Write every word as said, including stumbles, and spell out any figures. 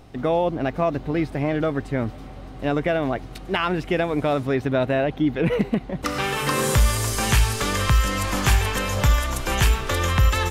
the gold, and I called the police to hand it over to him. And I look at him, I'm like, nah, I'm just kidding. I wouldn't call the police about that. I keep it.